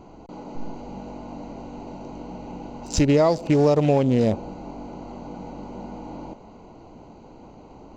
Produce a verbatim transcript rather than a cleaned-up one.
сериал филармония.